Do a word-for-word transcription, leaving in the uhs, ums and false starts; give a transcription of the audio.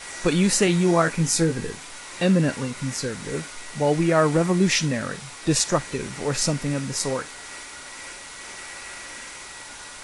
But you say you are conservative, eminently conservative, while we are revolutionary, destructive, or something of the sort.